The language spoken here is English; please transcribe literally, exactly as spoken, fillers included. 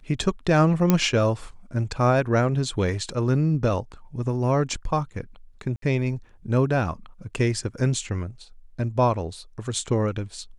He took down from a shelf and tied round his waist a linen belt with a large pocket containing, no doubt, a case of instruments and bottles of restoratives.